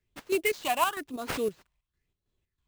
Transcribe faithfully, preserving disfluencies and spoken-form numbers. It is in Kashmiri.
ییٚتہِ شرارت محسوٗس۔